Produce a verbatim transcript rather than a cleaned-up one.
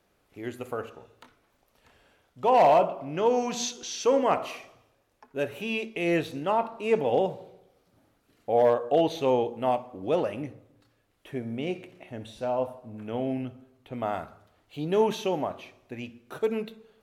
Here's the first one. God knows so much that he is not able, or also not willing, to make himself known to man. He knows so much that he couldn't